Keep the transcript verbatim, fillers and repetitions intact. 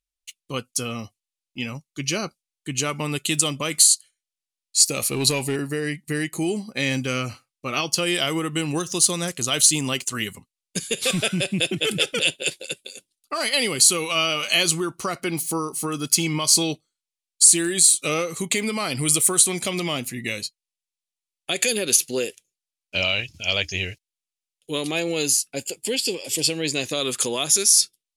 But, uh, you know, good job. Good job on the Kids on Bikes stuff. It was all very, very, very cool. And, uh, but I'll tell you, I would have been worthless on that because I've seen like three of them. All right. Anyway, so uh, as we're prepping for, for the Team Muscle series, uh, who came to mind? Who was the first one come to mind for you guys? I kind of had a split. All right. I like to hear it. Well, mine was, I th- first of for some reason, I thought of Colossus.